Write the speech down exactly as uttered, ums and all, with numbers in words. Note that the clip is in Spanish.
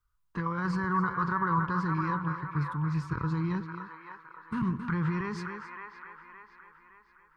Te voy a hacer una otra pregunta seguida porque pues tú me hiciste dos seguidas. ¿Prefieres